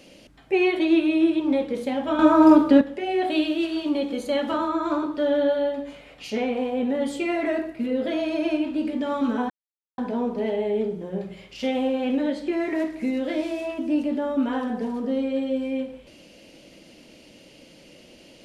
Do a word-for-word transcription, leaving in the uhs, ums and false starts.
Périne était servante, Périne était servante, chez monsieur le curé, digue dans ma dandaine, chez monsieur le curé, digue dans ma dandaine.